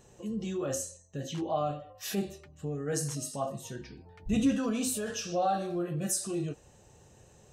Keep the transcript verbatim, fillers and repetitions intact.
in the U S that you are fit for a residency spot in surgery? Did you do research while you were in med school in your